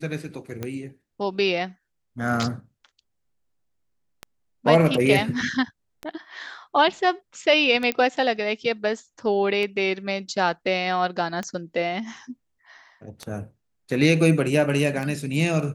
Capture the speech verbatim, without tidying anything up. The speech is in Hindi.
तरह से तो फिर वही है। वो भी है, हाँ। बट और ठीक बताइए। है। और सब सही है, मेरे को ऐसा लग रहा है कि अब बस थोड़े देर में जाते हैं और गाना सुनते हैं। अच्छा, चलिए कोई बढ़िया बढ़िया गाने सुनिए और